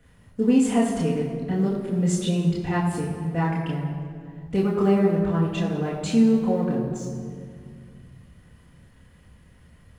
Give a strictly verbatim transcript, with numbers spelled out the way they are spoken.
Louise hesitated and looked from Miss Jane to Patsy and back again. They were glaring upon each other like two gorgons.